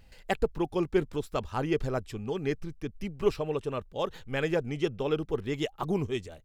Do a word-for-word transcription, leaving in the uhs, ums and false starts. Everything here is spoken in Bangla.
একটা প্রকল্পের প্রস্তাব হারিয়ে ফেলার জন্য নেতৃত্বের তীব্র সমালোচনার পর ম্যানেজার নিজের দলের ওপর রেগে আগুন হয়ে যায়।